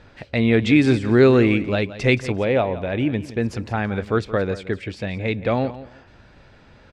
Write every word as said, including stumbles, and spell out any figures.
And, you know, Jesus really, like, takes away all of that. He even spends some time in the first part of that scripture saying, hey, don't,